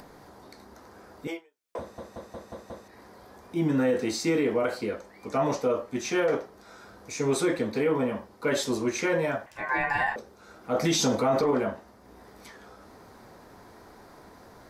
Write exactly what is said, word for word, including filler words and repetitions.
И именно этой серии Warhead, потому что отвечают очень высоким требованиям качества звучания, отличным контролем